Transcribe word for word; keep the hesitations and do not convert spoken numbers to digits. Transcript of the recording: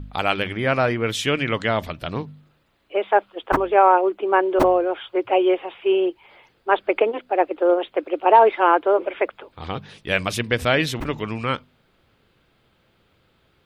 a la alegría, a la diversión y lo que haga falta, ¿no? Exacto, estamos ya ultimando los detalles así más pequeños para que todo esté preparado y salga todo perfecto. Ajá. Y además empezáis, bueno, con una